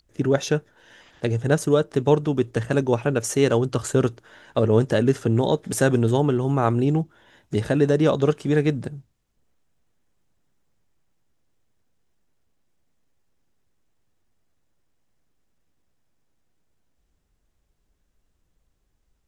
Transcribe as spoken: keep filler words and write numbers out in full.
كتير وحشه. لكن في نفس الوقت برضه بتدخلك جوه حاله نفسيه لو انت خسرت، او لو انت قلت في النقط بسبب النظام اللي هم عاملينه، بيخلي ده ليه اضرار كبيره جدا.